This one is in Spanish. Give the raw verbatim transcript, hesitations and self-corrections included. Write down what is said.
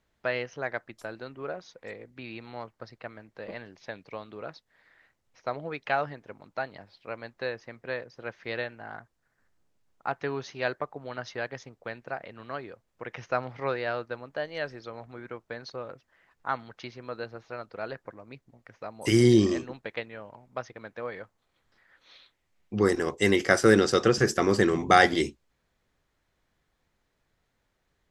Es la capital de Honduras. Eh, vivimos básicamente en el centro de Honduras. Estamos ubicados entre montañas. Realmente siempre se refieren a, a Tegucigalpa como una ciudad que se encuentra en un hoyo, porque estamos rodeados de montañas y somos muy propensos a muchísimos desastres naturales por lo mismo, que estamos en Sí, un pequeño, básicamente hoyo. bueno, en el caso de nosotros estamos en un valle.